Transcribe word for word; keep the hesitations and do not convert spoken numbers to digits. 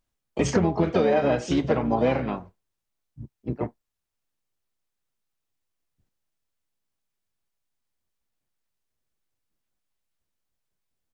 Es como un cuento de hadas, sí, pero moderno. Y co-